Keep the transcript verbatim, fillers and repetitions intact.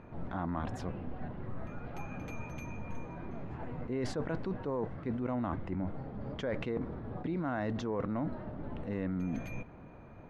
a marzo, e soprattutto che dura un attimo, cioè che prima è giorno, ehm,